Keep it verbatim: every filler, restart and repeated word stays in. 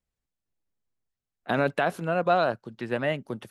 انا انت عارف ان انا بقى كنت زمان كنت